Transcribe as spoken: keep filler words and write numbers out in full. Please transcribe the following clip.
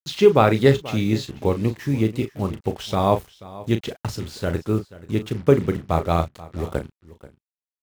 چھِ واریاہ چیٖز گۄڈٕنیُک چھُ ییٚتہِ اوٚنٛد پوٚک صاف ییٚتہِ چھِ اَصٕل سڑکہٕ ییٚتہِ چھِ بٔڑۍ بٔڑۍ باغات لُکن